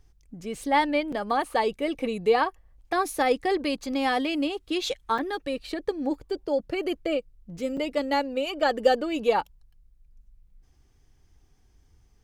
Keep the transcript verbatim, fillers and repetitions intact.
जिसलै में नमां साइकल खरीदेआ तां साइकल बेचने आह्‌ले ने किश अनअपेक्षत मुख्त तोह्फे दित्ते जिं'दे कन्नै में गदगद होई गेआ।